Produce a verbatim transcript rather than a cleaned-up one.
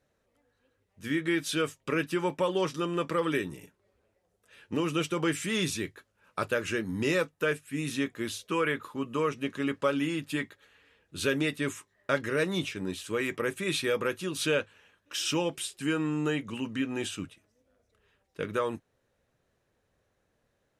двигается в противоположном направлении. Нужно, чтобы физик, а также метафизик, историк, художник или политик, заметив ограниченность своей профессии, обратился к собственной глубинной сути. Тогда он